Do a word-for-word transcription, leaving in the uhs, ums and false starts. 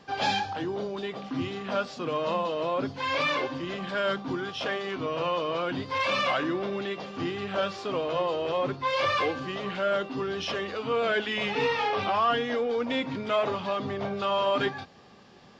عيونك فيها اسرار وفيها كل شي غالي، عيونك فيها اسرار وفيها كل شي غالي، عيونك نارها من نارك.